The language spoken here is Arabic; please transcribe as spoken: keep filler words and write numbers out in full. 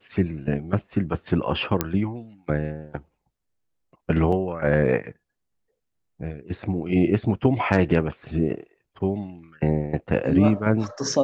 في الممثل، بس الاشهر ليهم آه، اللي هو آه، آه، اسمه ايه، اسمه توم حاجة بس. توم آه، لا، تقريبا. اختصار